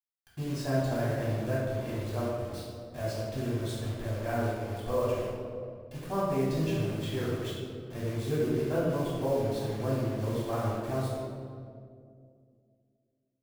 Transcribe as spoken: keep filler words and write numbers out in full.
In satire and investigative intelligence, as a to-do-list gallery in his poetry, he caught the attention of his hearers, and exhibited the utmost boldness in weighing those violent counsels.